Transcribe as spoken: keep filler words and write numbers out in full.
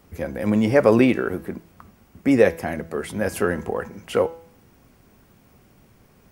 And when you have a leader who can be that kind of person, that's very important. So